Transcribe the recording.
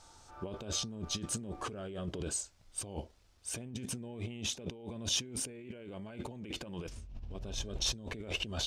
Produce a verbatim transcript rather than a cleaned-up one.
私の実のクライアントです。そう。先日納品した動画の修正依頼が舞い込んできたのです。私は血の気が引きました。